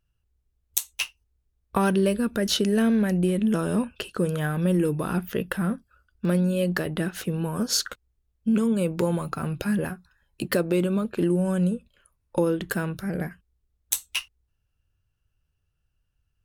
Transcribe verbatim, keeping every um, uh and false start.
Ot lega pa cilam madit loyo ki kunyanga me lobo Africa ma nyinge Gaddafi Mosque nongo i boma Kampala i kabedo ma kilwongo ni Old Kampala.